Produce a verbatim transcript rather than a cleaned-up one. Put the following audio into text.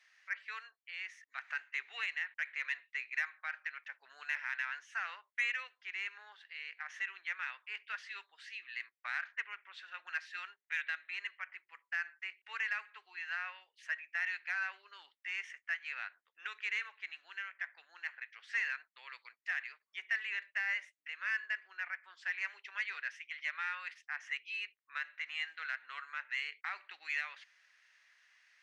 La región es bastante buena, prácticamente gran parte de nuestras comunas han avanzado, pero queremos eh, hacer un llamado. Esto ha sido posible en parte por el proceso de vacunación, pero también en parte importante por el autocuidado sanitario que cada uno de ustedes se está llevando. No queremos que ninguna de nuestras comunas retrocedan, todo lo contrario, y estas libertades demandan una responsabilidad mucho mayor, así que el llamado es a seguir manteniendo las normas de autocuidado.